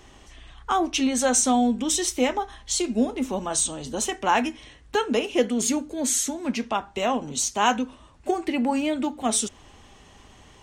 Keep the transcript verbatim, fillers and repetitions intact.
A utilização do sistema, segundo informações da CEPLAG, também reduziu o consumo de papel no estado, contribuindo com a